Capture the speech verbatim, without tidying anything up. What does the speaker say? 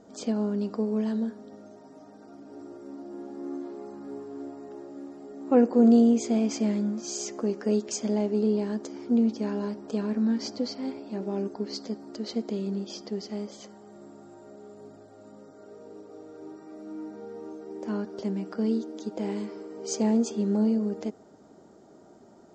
meditsiooni kuulama. Olgu nii see seanss kui kõik selle viljad nüüd ja alati armastuse ja valgustatuse teenistuses. Taotleme kõikide seansi mõjude